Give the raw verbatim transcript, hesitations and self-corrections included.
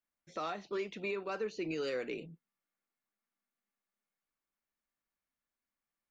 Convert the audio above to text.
thaw is believed to be a weather singularity.